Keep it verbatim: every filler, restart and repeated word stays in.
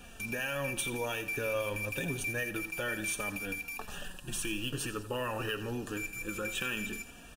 down to like um, I think it was negative thirty something. You see, you can see the bar on here moving as I change it.